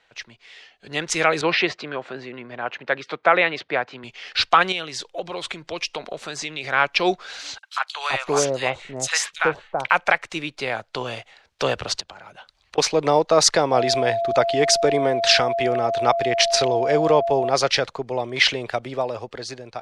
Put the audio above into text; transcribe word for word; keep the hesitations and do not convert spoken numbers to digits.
hráčmi. Nemci hrali so šiestimi ofenzívnymi hráčmi, takisto Taliani s piatimi, Španieli s obrovským počtom ofenzívnych hráčov a to je, a to vlastne, je vlastne cesta k atraktivite a to je, to je proste paráda. Posledná otázka. Mali sme tu taký experiment, šampionát naprieč celou Európou. Na začiatku bola myšlienka bývalého prezidenta